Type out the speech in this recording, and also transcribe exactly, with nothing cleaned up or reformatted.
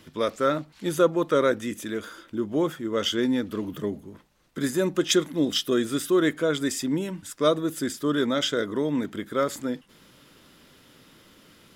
теплота и забота о родителях, любовь и уважение друг к другу. Президент подчеркнул, что из истории каждой семьи складывается история нашей огромной, прекрасной